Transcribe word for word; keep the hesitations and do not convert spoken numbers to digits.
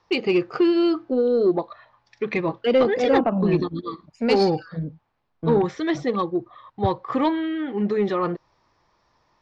이 되게 크고 막 이렇게 막 때려 던지는 때려박는 운동이잖아. 스매싱. 어, 음. 어, 스매싱하고 막 그런 운동인 줄 알았는데